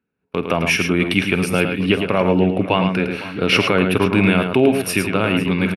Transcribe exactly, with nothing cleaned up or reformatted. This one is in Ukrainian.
Там, щодо яких, я не знаю, як правило, окупанти шукають родини атовців, да, і до них